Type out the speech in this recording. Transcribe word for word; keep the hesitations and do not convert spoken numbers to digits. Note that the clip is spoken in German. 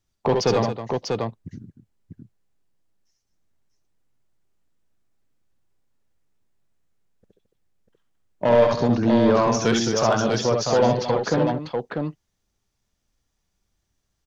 Gott sei Dank, Gott sei Dank. Ach, und wie, ja, das müsste sein. Das war jetzt so lang trocken.